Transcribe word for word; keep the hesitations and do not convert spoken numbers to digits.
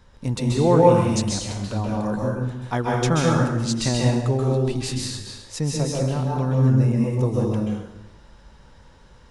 Into your hands, Captain Baumgartner, I return these ten gold pieces, since I cannot learn the name of the lender.